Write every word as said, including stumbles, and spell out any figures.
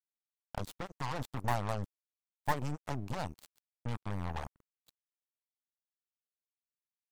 I spent the rest of my life fighting against nuclear weapons.